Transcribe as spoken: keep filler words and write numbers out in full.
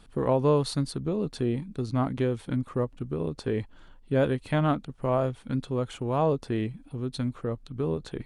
For although sensibility does not give incorruptibility, yet it cannot deprive intellectuality of its incorruptibility.